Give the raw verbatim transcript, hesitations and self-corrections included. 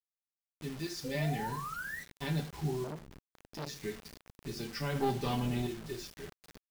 In this manner, Anandpur district is a tribal-dominated district.